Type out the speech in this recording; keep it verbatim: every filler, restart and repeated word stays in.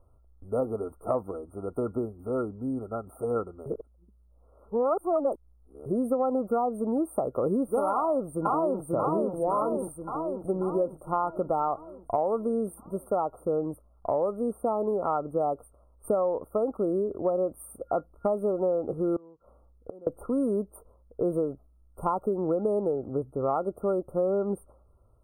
negative coverage and that they're being very mean and unfair to me. Well, that he's the one who drives the news cycle. He thrives in news cycle. He wants the media to talk about all of these distractions, all of these shiny objects. So, frankly, when it's a president who, in a tweet, is attacking women and with derogatory terms,